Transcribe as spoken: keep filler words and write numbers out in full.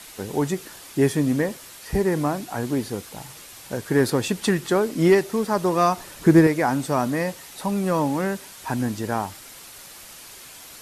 거예요. 오직 예수님의 세례만 알고 있었다. 그래서 십칠 절, 이에 두 사도가 그들에게 안수하매 성령을 받는지라.